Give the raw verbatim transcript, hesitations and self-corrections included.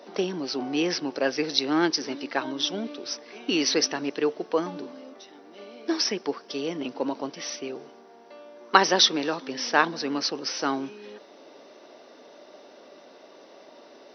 Temos o mesmo prazer de antes em ficarmos juntos, e isso está me preocupando. Não sei porquê, nem como aconteceu. Mas acho melhor pensarmos em uma solução